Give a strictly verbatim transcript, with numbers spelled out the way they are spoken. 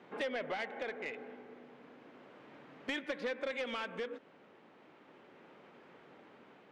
में बैठ करके तीर्थ क्षेत्र के माध्यम